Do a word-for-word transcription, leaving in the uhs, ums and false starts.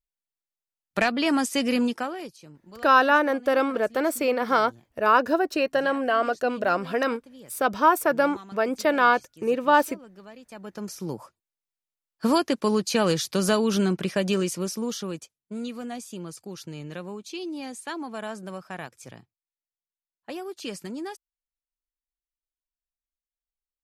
कालानन्तरं रतनसेनः राघवचेतनं नामकं ब्राह्मणं सभासदं वञ्चनात् निर्वासित। Вот и получалось, что за ужином приходилось выслушивать невыносимо скучные нравоучения самого разного характера. А я вот честно, не на